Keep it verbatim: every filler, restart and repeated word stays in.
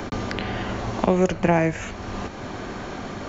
овердрайв